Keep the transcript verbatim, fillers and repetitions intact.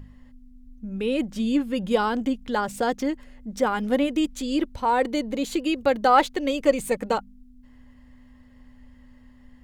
में जीव विज्ञान दी क्लासा च जानवरें दी चीर फाड़ दे द्रिश्श गी बर्दाश्त नेईं करी सकदा।